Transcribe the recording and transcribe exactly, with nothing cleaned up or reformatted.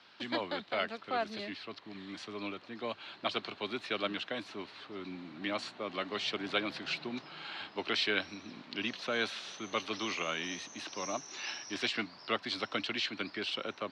Zimowy, tak, który jesteśmy w środku sezonu letniego. Nasza propozycja dla mieszkańców miasta, dla gości odwiedzających Sztum w okresie lipca jest bardzo duża i, i spora. Jesteśmy, praktycznie zakończyliśmy ten pierwszy etap